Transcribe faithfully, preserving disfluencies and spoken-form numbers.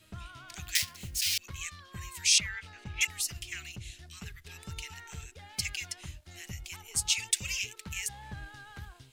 Okay, so yep, running for sheriff of Henderson County on the Republican uh, ticket. That again is June twenty-eighth. Is